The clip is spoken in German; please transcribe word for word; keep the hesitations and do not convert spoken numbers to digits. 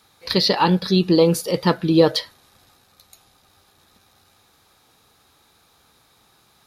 elektrische Antrieb längst etabliert.